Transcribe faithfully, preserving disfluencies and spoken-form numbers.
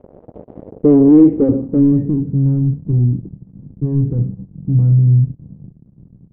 So use the passive nouns to use the money.